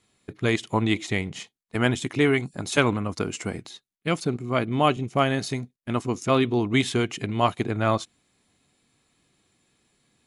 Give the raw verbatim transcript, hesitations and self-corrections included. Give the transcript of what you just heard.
placed on the exchange. They manage the clearing and settlement of those trades. They often provide margin financing and offer valuable research and market analysis.